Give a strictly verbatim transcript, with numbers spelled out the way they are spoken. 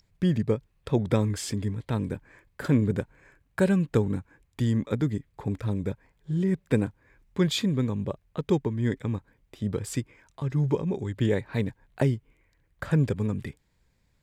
ꯄꯤꯔꯤꯕ ꯊꯧꯗꯥꯡꯁꯤꯡꯒꯤ ꯃꯇꯥꯡꯗ ꯈꯟꯕꯗ ꯀꯔꯝ ꯇꯧꯅ ꯇꯤꯝ ꯑꯗꯨꯒꯤ ꯈꯣꯡꯊꯥꯡꯗ ꯂꯦꯞꯇꯅ ꯄꯨꯟꯁꯤꯟꯕ ꯉꯝꯕ ꯑꯇꯣꯞꯄ ꯃꯤꯑꯣꯏ ꯑꯃ ꯊꯤꯕ ꯑꯁꯤ ꯑꯔꯨꯕ ꯑꯃ ꯑꯣꯏꯕ ꯌꯥꯏ ꯍꯥꯏꯅ ꯑꯩ ꯈꯟꯗꯕ ꯉꯝꯗꯦ ꯫